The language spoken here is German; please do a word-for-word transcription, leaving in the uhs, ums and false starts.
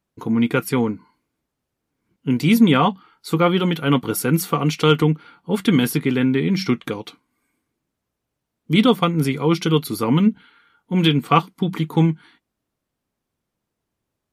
Kommunikation. In diesem Jahr sogar wieder mit einer Präsenzveranstaltung auf dem Messegelände in Stuttgart. Wieder fanden sich Aussteller zusammen, um dem Fachpublikum